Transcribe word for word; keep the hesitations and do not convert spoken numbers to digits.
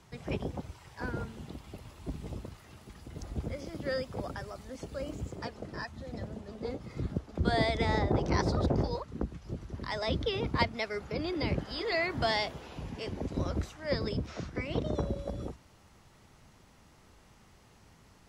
Really pretty. Um, this is really cool. I love this place. I've actually never been there, but uh, the castle's cool. I like it. I've never been in there either, but it looks really pretty.